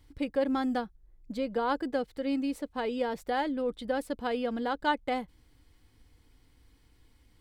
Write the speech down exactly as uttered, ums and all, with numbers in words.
फिकरमंद आं जे गाह्क दफतरें दी सफाई आस्तै लोड़चदा सफाई अमला घट्ट ऐ।